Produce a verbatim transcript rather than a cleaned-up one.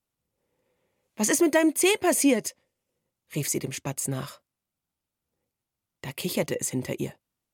»Was ist mit deinem Zeh passiert?« rief sie dem Spatz nach. Da kicherte es hinter ihr.